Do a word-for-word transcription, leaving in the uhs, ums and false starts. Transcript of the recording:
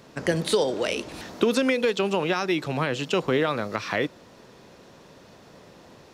跟作为。独自面对种种压力，恐怕也是这回让两个孩